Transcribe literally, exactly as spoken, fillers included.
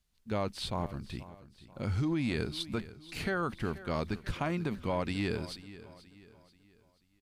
God's sovereignty, uh, who He is, the character of God, the kind of God He is.